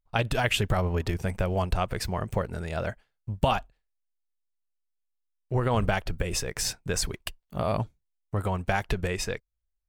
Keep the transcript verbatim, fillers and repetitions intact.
I actually probably do think that one topic's more important than the other. But we're going back to basics this week. Uh-oh. We're going back to basics.